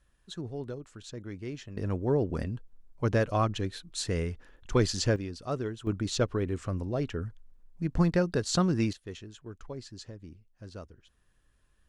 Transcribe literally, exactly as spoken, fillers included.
Those who hold out for segregation in a whirlwind, or that objects, say, twice as heavy as others would be separated from the lighter, we point out that some of these fishes were twice as heavy as others.